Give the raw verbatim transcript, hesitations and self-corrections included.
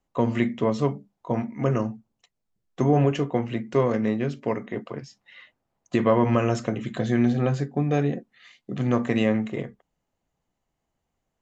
conflictuoso, con, bueno, tuvo mucho conflicto en ellos porque pues llevaba malas calificaciones en la secundaria y pues no querían que